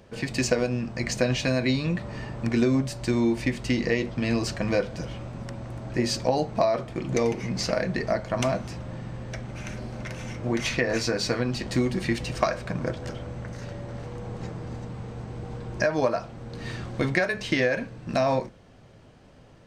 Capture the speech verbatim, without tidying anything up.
fifty-seven extension ring glued to fifty-eight mils converter. This all part will go inside the Acromat, which has a seventy-two to fifty-five converter. Et voila! We've got it here. Now